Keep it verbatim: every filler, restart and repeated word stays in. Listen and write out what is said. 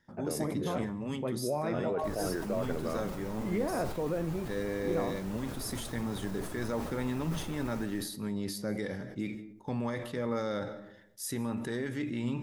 Você que tinha muitos tanques, muitos aviões, é, muitos sistemas de defesa, a Ucrânia não tinha nada disso no início da guerra. E como é que ela se manteve e